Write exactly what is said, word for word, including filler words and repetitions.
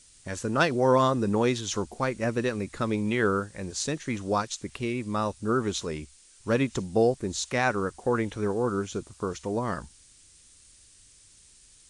As the night wore on, the noises were quite evidently coming nearer, and the sentries watched the cave mouth nervously, ready to bolt and scatter according to their orders at the first alarm.